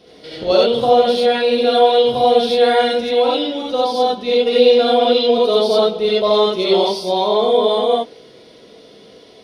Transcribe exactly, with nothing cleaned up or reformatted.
والخاشعين والخاشعات والمتصدقين والمتصدقات والصائمين